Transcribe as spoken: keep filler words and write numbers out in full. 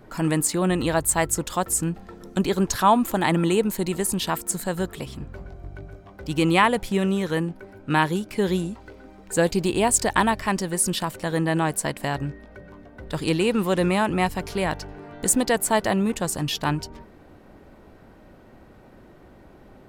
Konventionen ihrer Zeit zu trotzen und ihren Traum von einem Leben für die Wissenschaft zu verwirklichen. Die geniale Pionierin Marie Curie sollte die erste anerkannte Wissenschaftlerin der Neuzeit werden. Doch ihr Leben wurde mehr und mehr verklärt, bis mit der Zeit ein Mythos entstand,